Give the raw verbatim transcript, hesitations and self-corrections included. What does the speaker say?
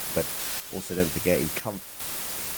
but also don't forget he com-